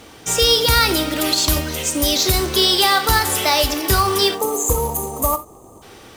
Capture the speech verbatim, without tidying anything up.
Я не грущу, снежинки, я вас таить в дом не пущу.